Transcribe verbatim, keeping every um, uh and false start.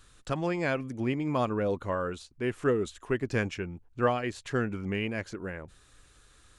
Tumbling out of the gleaming monorail cars, they froze to quick attention, their eyes turned to the main exit ramp.